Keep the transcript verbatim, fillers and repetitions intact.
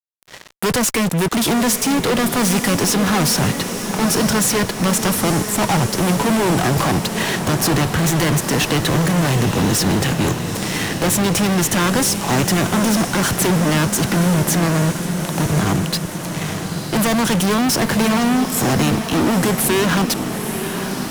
Wird das Geld wirklich investiert oder versickert es im Haushalt? Uns interessiert, was davon vor Ort in den Kommunen ankommt. Dazu der Präsident des Städte- und Gemeindebundes im Interview. Das sind die Themen des Tages, heute an diesem achtzehnten März. Ich bin Nina Zimmermann. Guten Abend. In seiner Regierungserklärung vor dem E U-Gipfel hat